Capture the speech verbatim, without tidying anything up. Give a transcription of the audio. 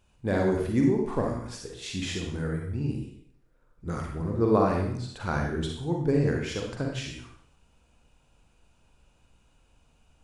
Now if you will promise that she shall marry me, not one of the lions, tigers, or bears shall touch you."